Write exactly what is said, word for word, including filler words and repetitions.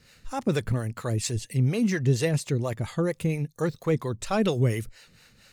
top of the current crisis, a major disaster like a hurricane, earthquake, or tidal wave